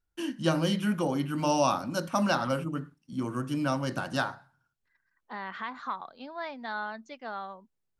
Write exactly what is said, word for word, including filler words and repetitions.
养了一只狗，一只猫啊，那他们两个是不是有时候经常会打架？呃，还好，因为呢，这个